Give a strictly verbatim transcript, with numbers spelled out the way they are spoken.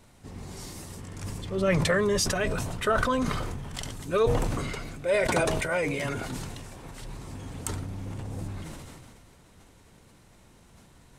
Suppose I can turn this tight with the truckling? Nope. Back up, try again.